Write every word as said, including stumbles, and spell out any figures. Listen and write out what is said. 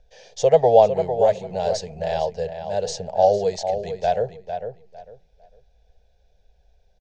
So number one, so number we're one, recognizing now that medicine always can be better.